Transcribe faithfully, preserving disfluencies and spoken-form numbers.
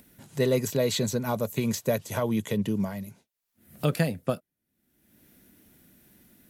the legislations and other things that how you can do mining. Okay, but